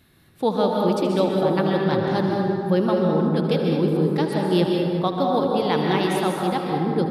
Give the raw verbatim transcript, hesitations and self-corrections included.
phù hợp với trình độ và năng lực bản thân, với mong muốn được kết nối với các doanh nghiệp, có cơ hội đi làm ngay sau khi đáp ứng được